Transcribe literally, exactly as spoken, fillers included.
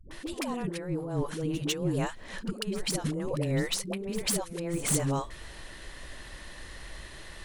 He got on very well with Lady Julia, who gave herself no airs and made herself very civil.